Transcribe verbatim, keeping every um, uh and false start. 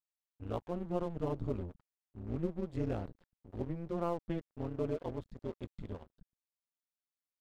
নকলবরম হ্রদ হল মুলুগু জেলার গোবিন্দরাওপেট মণ্ডলে অবস্থিত একটি হ্রদ।